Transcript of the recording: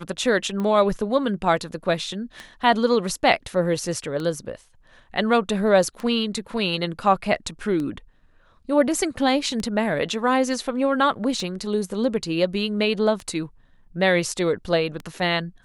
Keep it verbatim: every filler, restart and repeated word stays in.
of the church and more with the woman part of the question, had little respect for her sister Elizabeth, and wrote to her as queen to queen and coquette to prude. Your disinclination to marriage arises from your not wishing to lose the liberty of being made love to. Mary Stuart played with the fan.